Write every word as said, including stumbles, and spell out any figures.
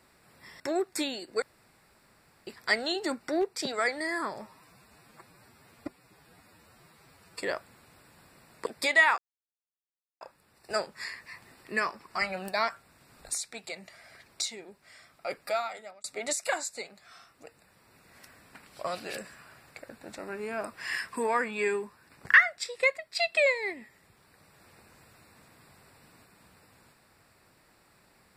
Booty, where? I need your booty right now. Get out. Get out. No, no, I am not speaking to a guy that wants to be disgusting. Well, the character's already out. Who are you? I'm Chica the Chicken.